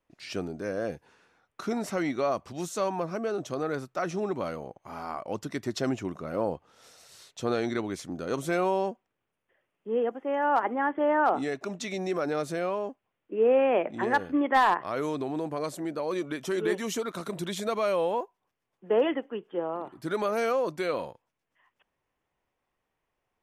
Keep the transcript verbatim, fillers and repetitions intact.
주셨는데, 큰 사위가 부부싸움만 하면 전화를 해서 딸 흉을 봐요. 아, 어떻게 대처하면 좋을까요? 전화 연결해 보겠습니다. 여보세요? 예, 여보세요? 안녕하세요? 예, 끔찍이님 안녕하세요? 예, 반갑습니다. 예. 아유, 너무너무 반갑습니다. 어디, 레, 저희 예. 라디오쇼를 가끔 들으시나 봐요? 매일 듣고 있죠. 들을만 해요? 어때요?